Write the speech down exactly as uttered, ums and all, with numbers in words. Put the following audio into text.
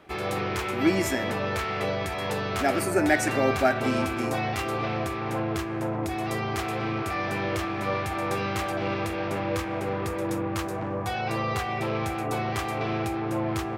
reason. Now this was in Mexico, but the, the